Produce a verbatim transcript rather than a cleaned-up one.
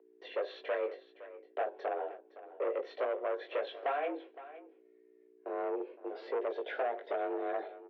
It's just straight, but uh, it, it still works just fine. Um, you'll see there's a track down there.